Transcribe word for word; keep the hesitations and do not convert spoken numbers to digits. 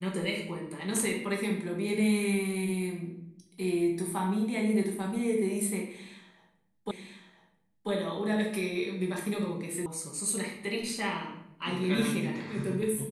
no te des cuenta. No sé, por ejemplo, viene eh, tu familia, alguien de tu familia y te dice, bueno, una vez que me imagino como que se- sos sos una estrella alienígena, Claramente. ¿entendés?